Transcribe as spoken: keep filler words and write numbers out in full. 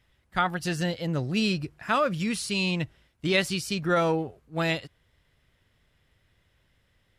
conferences in, in the league. How have you seen the S E C grow when